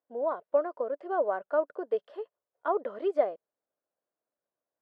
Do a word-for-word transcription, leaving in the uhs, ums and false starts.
ମୁଁ ଆପଣ କରୁଥିବା ୱାର୍କଆଉଟ୍‌କୁ ଦେଖେ ଆଉ ଡରିଯାଏ।